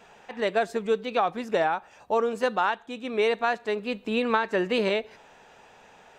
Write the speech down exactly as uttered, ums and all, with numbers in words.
लेकर शिवज्योति के ऑफिस गया और उनसे बात की कि मेरे पास टंकी तीन माह चलती है